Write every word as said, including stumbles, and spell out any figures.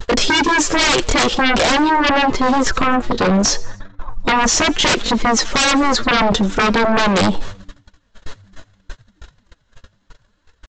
but he disliked taking anyone into his confidence on the subject of his father's want of ready money.